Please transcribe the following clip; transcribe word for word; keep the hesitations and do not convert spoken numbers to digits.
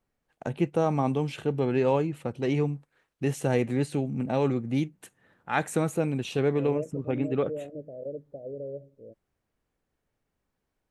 اكيد طبعا ما عندهمش خبره بالاي اي، فتلاقيهم لسه هيدرسوا من اول وجديد، عكس مثلا الشباب اللي هو هو لسه برضه متخرجين كمان في دلوقتي. عينه اتعورت تعويرة وحشة يعني.